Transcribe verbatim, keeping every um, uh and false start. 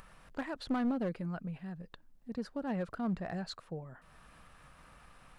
Perhaps my mother can let me have it. It is what I have come to ask for."